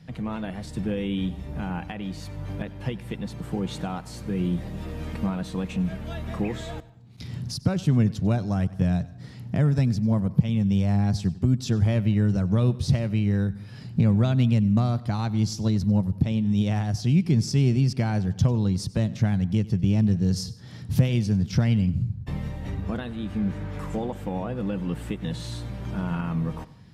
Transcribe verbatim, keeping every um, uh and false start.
Commando has to be uh, at his at peak fitness before he starts the Commando selection course. Especially when it's wet like that. Everything's more of a pain in the ass. Your boots are heavier, the rope's heavier. You know, running in muck obviously is more of a pain in the ass. So you can see these guys are totally spent trying to get to the end of this phase in the training. I don't think you can qualify the level of fitness um, required.